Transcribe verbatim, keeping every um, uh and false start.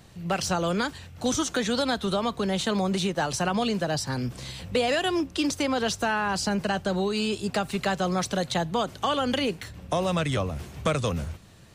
Barcelona, cursos que ajuden a tothom a conèixer el món digital. Serà molt interessant. Bé, a veure en quins temes està centrat avui i que ha ficat el nostre chatbot. Hola, Enric. Hola, Mariola. Perdona.